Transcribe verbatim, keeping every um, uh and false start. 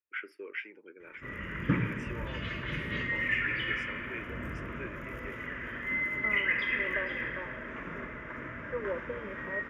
不是所有事情都会跟他说，希望保持一个相对的相对的边界。嗯，明白明白。就我对你还